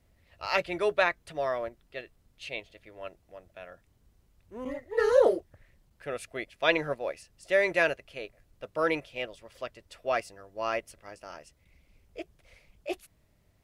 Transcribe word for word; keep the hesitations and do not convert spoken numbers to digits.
I can go back tomorrow and get it changed if you want one better. No! Kuno squeaked, finding her voice, staring down at the cake, the burning candles reflected twice in her wide, surprised eyes. It, it's